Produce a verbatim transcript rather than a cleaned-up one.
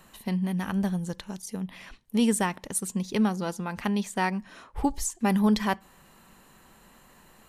finden in einer anderen Situation. Wie gesagt, es ist nicht immer so. Also man kann nicht sagen, hups, mein Hund hat